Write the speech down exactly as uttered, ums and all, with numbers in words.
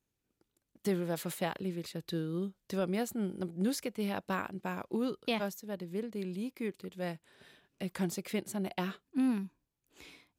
det ville være forfærdeligt, hvis jeg døde. Det var mere sådan, nu skal det her barn bare ud, ja. koste hvad det vil, det er ligegyldigt, hvad konsekvenserne er. Mm.